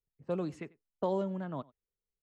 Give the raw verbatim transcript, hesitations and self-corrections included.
Eso lo hice todo en una noche.